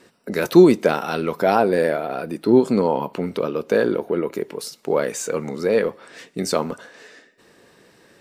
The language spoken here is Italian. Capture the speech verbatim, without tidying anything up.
gratuita al locale a, di turno, appunto all'hotel o quello che può, può essere, al museo, insomma.